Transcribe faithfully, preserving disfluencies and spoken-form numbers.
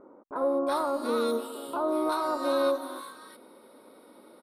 Allahu, Allahu.